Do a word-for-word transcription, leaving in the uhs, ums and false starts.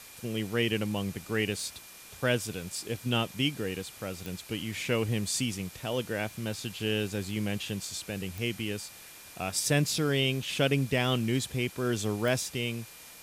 definitely rated among the greatest presidents, if not the greatest presidents, but you show him seizing telegraph messages, as you mentioned, suspending habeas, uh, censoring, shutting down newspapers, arresting,